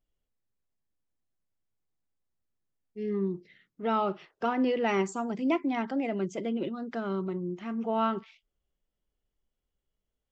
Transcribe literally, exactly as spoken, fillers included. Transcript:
Ừm, rồi, coi như là xong ngày thứ nhất nha, có nghĩa là mình sẽ đi Nguyễn Văn Cờ mình tham quan.